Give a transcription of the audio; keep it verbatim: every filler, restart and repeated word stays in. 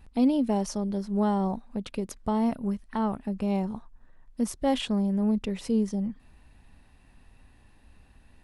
Any vessel does well which gets by it without a gale, especially in the winter season.